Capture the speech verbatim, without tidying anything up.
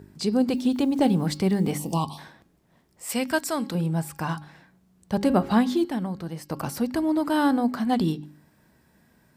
自分で聞いてみたりもしてるんですが、生活音といいますか、例えばファンヒーターの音ですとか、そういったものがあのかなり